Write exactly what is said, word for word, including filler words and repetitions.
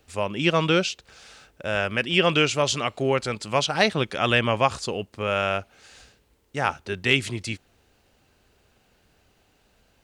van Iran dus. Uh, met Iran dus was een akkoord en het was eigenlijk alleen maar wachten op uh, ja, de definitieve